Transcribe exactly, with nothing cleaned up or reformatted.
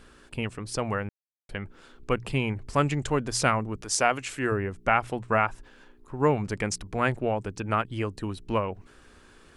came from somewhere in him, but Cain, plunging toward the sound with the savage fury of baffled wrath, caromed against a blank wall that did not yield to his blow.